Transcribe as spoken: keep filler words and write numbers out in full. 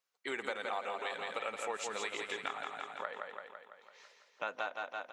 it would have been an auto win, but unfortunately it did not. Right, right, right, right. That, that, that, that.